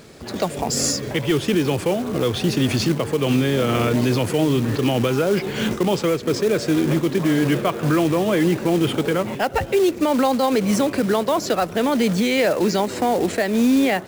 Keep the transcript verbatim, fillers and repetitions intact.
Tout en France. Et puis aussi les enfants. Là aussi, c'est difficile parfois d'emmener euh, des enfants, notamment en bas âge. Comment ça va se passer? Là, c'est du côté du, du parc Blandan et uniquement de ce côté-là? Ah, pas uniquement Blandan, mais disons que Blandan sera vraiment dédié aux enfants, aux familles.